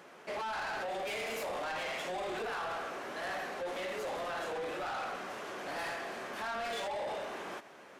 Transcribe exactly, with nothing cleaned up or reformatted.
ว่าโปรเกรสที่ส่งมาเนี่ยโชว์อยู่หรือเปล่านะโปรเกรสที่ส่งมาโชว์อยู่หรือเปล่านะฮะถ้าไม่โชว์